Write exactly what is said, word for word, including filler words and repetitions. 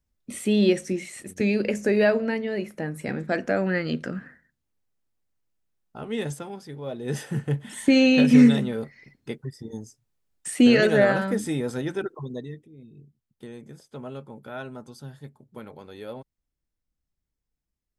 Sí, estoy, estoy, estoy a un año de distancia, me falta un añito. Ah, mira, estamos iguales. Casi un Sí, año. Qué coincidencia. sí, Pero o mira, la verdad es que sea, sí. O sea, yo te recomendaría que, que intentes tomarlo con calma. Tú sabes que, cu- bueno, cuando llevamos